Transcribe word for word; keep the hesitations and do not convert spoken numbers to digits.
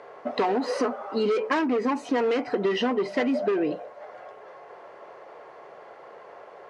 Tonce, il est un des anciens maîtres de Jean de Salisbury.